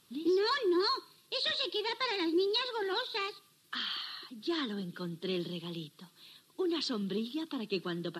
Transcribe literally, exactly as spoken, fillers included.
No, no, eso se queda para las niñas golosas. Ah, ya lo encontré el regalito. Una sombrilla para que cuando